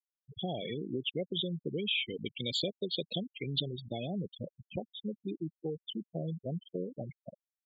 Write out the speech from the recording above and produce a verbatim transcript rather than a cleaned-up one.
pi, which represents the ratio between a circle's circumference and its diameter, approximately equals two point one four one five.